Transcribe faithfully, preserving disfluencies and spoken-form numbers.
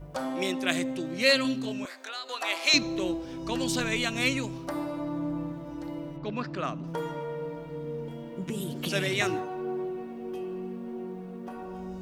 mientras estuvieron como esclavos en Egipto, ¿cómo se veían ellos? Como esclavos. Se veían